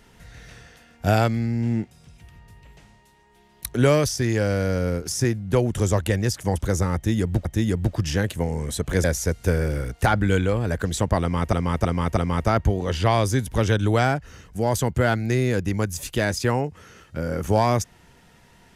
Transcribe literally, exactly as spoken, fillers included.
Euh, là, c'est, euh, c'est d'autres organismes qui vont se présenter. Il y a beaucoup, il y a beaucoup de gens qui vont se présenter à cette euh, table-là, à la commission parlementaire, parlementaire pour jaser du projet de loi, voir si on peut amener euh, des modifications, euh, voir